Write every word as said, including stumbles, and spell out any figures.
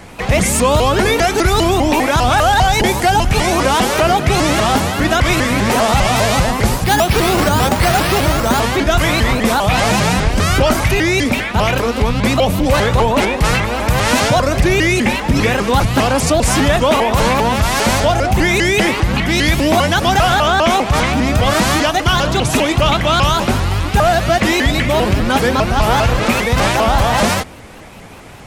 Por ti ardo en vivo fuego, por ti pierdo hasta el sosiego, por ti vivo enamorado y por ti además yo soy capaz de pedir limosna, de matar, de matar.